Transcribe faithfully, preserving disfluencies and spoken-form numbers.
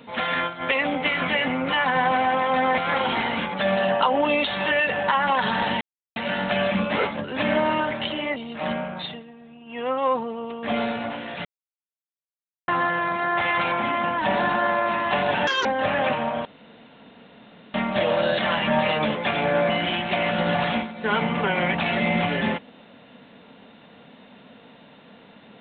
Bending the night. I wish that I was looking into your eyes. But I can feel the summer.